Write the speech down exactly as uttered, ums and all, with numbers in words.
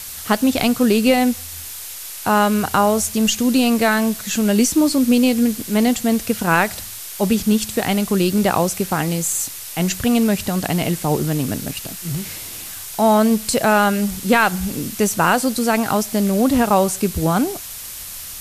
hat mich ein Kollege ähm, aus dem Studiengang Journalismus und Medienmanagement gefragt, ob ich nicht für einen Kollegen, der ausgefallen ist, einspringen möchte und eine L V übernehmen möchte. Mhm. Und ähm, ja, das war sozusagen aus der Not heraus geboren.